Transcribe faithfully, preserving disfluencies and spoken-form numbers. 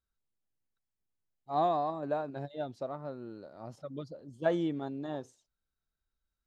اه اه لا، ده هي بصراحة ال- اصل بص، زي ما الناس